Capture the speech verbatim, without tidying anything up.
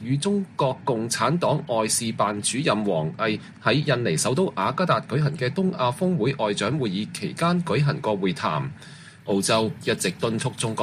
與中國共產黨外事辦主任王毅喺印尼首都雅加達舉行嘅東亞峰會外長會議期間舉行過會談。澳洲一直敦促中國